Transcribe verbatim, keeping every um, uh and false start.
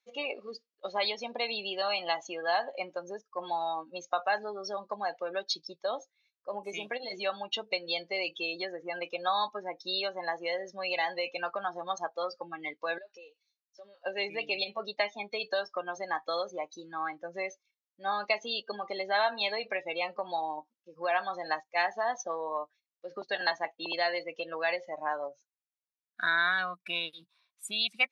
Es que, jus- o sea, yo siempre he vivido en la ciudad, entonces como mis papás los dos son como de pueblos chiquitos, como que Sí, siempre les dio mucho pendiente de que ellos decían de que no, pues aquí, o sea, en la ciudad es muy grande, que no conocemos a todos como en el pueblo, que son, o sea, es de que sí, bien poquita gente y todos conocen a todos y aquí no, entonces, no, casi como que les daba miedo y preferían como que jugáramos en las casas o pues justo en las actividades de que en lugares cerrados. ah, okey. Sí, fíjate